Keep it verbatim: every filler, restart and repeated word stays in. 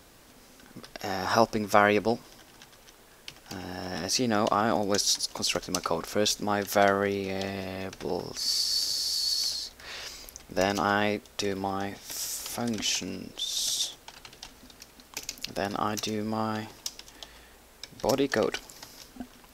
uh, helping variable. Uh, as you know, I always constructed my code first, my variables, then I do my functions, then I do my body code.